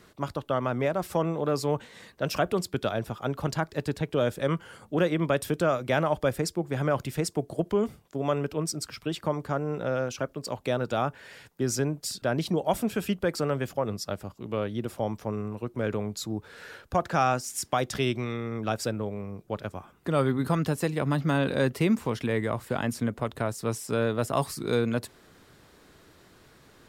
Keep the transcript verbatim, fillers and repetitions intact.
macht doch da mal mehr davon oder so, dann schreibt uns bitte einfach an kontakt at detektor punkt f m oder eben bei Twitter, gerne auch bei Facebook. Wir haben ja auch die Facebook-Gruppe, wo man mit uns ins Gespräch kommen kann. Äh, schreibt uns auch gerne da. Wir sind da nicht nur offen für Feedback, sondern wir freuen uns einfach über jede Form von Rückmeldungen zu Podcasts, Beiträgen, Live-Sendungen, whatever. Genau, wir bekommen tatsächlich auch manchmal äh, Themenvorschläge auch für einzelne Podcasts, was, äh, was auch äh, natürlich